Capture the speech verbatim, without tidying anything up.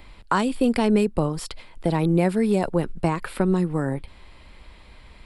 I think I may boast that I never yet went back from my word.